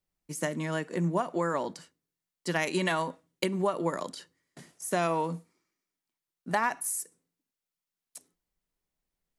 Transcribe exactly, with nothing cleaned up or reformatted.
he said, and you're like, in what world did I, you know, in what world? So that's,